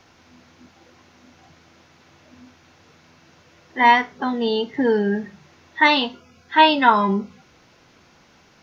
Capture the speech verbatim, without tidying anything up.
และตรงนี้คือให้ให้ norm